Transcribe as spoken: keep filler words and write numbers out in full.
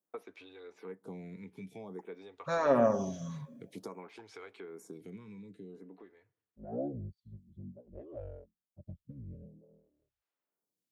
Et puis, heu, c'est vrai que quand on comprend avec la deuxième partie, heu, plus tard dans le film, c'est vrai que c'est vraiment un moment que j'ai beaucoup aimé.